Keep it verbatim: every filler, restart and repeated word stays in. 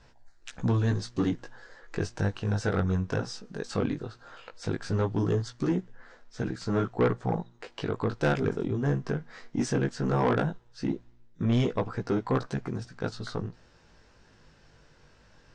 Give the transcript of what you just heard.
Boolean Split, que está aquí en las herramientas de sólidos. Selecciono Boolean Split, selecciono el cuerpo que quiero cortar, le doy un Enter y selecciono ahora, ¿sí?, mi objeto de corte, que en este caso son